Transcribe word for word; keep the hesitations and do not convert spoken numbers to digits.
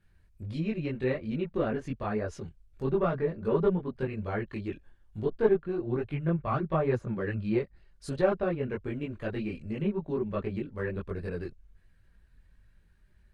கீர் என்ற இனிப்பு அரிசி பாயாசம் பொதுவாக கௌதம புத்தரின் வாழ்க்கையில் புத்தருக்கு ஒரு கிண்ணம் பால் பாயாசம் வழங்கிய சுஜாதா என்ற பெண்ணின் கதையை நினைவு கூறும் வகையில் வழங்கப்படுகிறது.